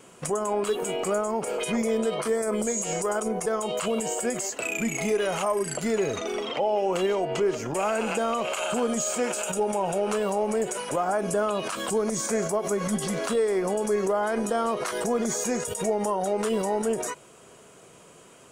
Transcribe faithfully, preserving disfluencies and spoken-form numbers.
Brown liquor clown, we in the damn mix, riding down twenty-six. We get it how we get it. All hell, bitch, riding down twenty-six for my homie, homie. Riding down twenty-six, up in U G K, homie. Riding down twenty-six for my homie, homie.